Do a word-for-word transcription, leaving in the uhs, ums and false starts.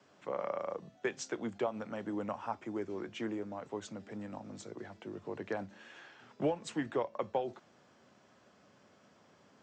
uh, bits that we've done that maybe we're not happy with or that Julia might voice an opinion on, and so we have to record again. Once we've got a bulk